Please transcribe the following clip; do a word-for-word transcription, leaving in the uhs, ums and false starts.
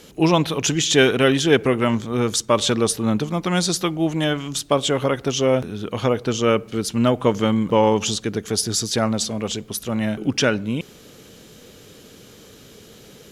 Urząd oczywiście realizuje program wsparcia dla studentów, natomiast jest to głównie wsparcie o charakterze, o charakterze powiedzmy naukowym, bo wszystkie te kwestie socjalne są raczej po stronie uczelni.